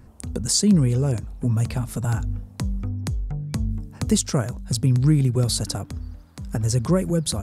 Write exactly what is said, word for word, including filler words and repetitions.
but the scenery alone will make up for that. This trail has been really well set up, and there's a great website